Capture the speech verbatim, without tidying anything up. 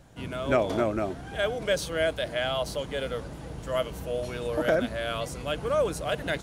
You know? No, no, no. Yeah, we'll mess around the house. I'll get her to drive a four-wheeler okay. around the house. And like when I was, I didn't actually